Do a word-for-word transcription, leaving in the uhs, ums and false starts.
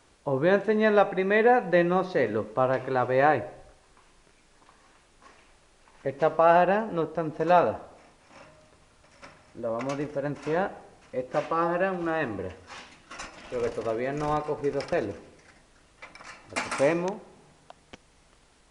Os voy a enseñar la primera de no celos, para que la veáis. Esta pájara no está encelada. La vamos a diferenciar. Esta pájara es una hembra, pero que todavía no ha cogido celos. La cogemos